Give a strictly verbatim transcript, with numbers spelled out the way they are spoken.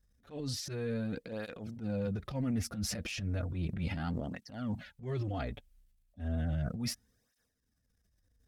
because uh, uh, of the, the common misconception that we, we have on it. Oh, worldwide, uh, we